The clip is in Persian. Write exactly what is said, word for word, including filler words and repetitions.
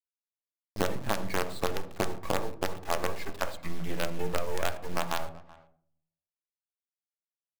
در این پنجاه سال پرکار و پرتلاش و تصمیم گیرنده و اهل محل